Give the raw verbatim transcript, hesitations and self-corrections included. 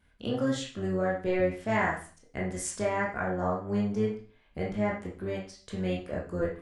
English Blue are very fast, and the Stag are long-winded and have the grit to make a good